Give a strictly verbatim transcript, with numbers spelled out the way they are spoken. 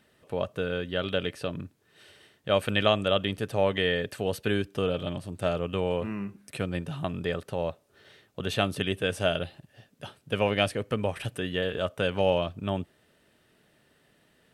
på att det gällde liksom, ja, för Nylander hade inte tagit två sprutor eller något sånt här och då mm. kunde inte han delta. Och det känns ju lite så här, det var väl ganska uppenbart att det, att det var någon